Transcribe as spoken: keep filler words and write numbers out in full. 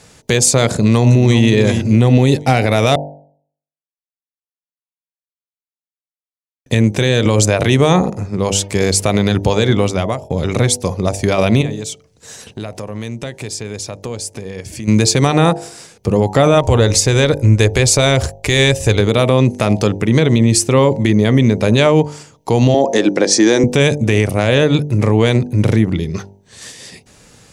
Pesaj no muy, eh, no muy agradable entre los de arriba, los que están en el poder, y los de abajo, el resto, la ciudadanía. Y es la tormenta que se desató este fin de semana, provocada por el Seder de Pesaj que celebraron tanto el primer ministro Benjamin Netanyahu como el presidente de Israel, Reuven Rivlin.